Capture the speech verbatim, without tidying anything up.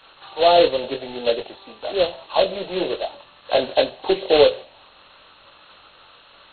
thrive on giving you negative feedback. Yeah. How do you deal with that and, and push forward